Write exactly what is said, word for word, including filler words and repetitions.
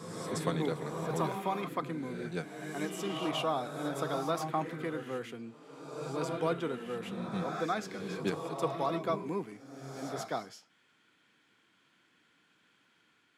It's funny, definitely. It's a funny fucking movie. Yeah. And it's simply shot, and it's like a less complicated version, less budgeted version mm-hmm. of The Nice Guys. It's, yeah. a, it's a body cop movie in disguise.